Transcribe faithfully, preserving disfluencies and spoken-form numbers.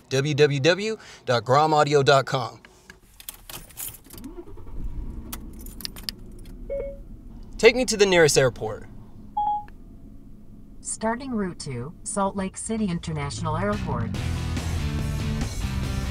w w w dot grom audio dot com. Take me to the nearest airport. Starting route to Salt Lake City International Airport.